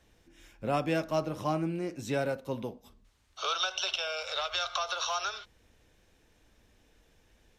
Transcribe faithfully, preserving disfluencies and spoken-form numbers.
Rabia Qadir xonimni ziyorat qildik. Hurmatli Rabia Qadir xonim,